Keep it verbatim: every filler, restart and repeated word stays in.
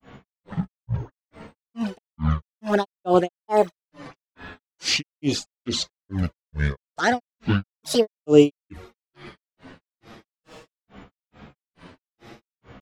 When I go there, she's just I don't seriously.